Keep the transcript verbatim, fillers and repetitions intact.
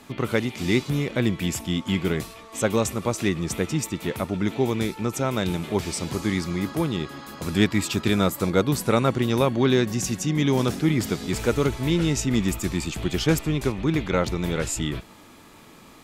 проходить летние Олимпийские игры. Согласно последней статистике, опубликованной Национальным офисом по туризму Японии, в две тысячи тринадцатом году страна приняла более десяти миллионов туристов, из которых менее семидесяти тысяч путешественников были гражданами России.